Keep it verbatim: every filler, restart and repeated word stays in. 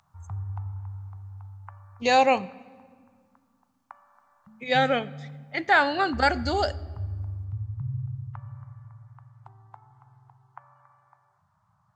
يا رب. يا رب. انت عموما برضو.